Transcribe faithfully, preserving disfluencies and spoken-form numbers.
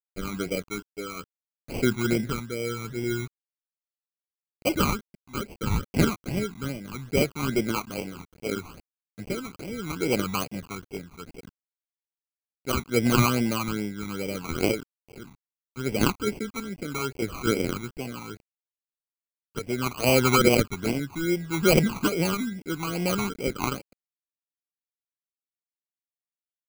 And they got this uh, Super Nintendo, I believe. Okay, that's that. I don't, I don't know. I definitely did not know that. Because I don't remember when I bought my first game system. Got the my own money, you know, whatever. It, it, it was after Super Nintendo, so shit. I just don't know. But they went all the way to like the GameCube to get that one with my own money. Like, I don't.